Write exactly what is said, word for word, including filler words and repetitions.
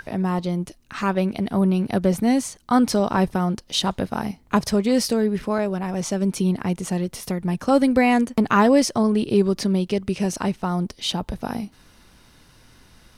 imagined having and owning a business until I found Shopify. I've told you the story before. When I was seventeen, I decided to start my clothing brand, and I was only able to make it because I found Shopify.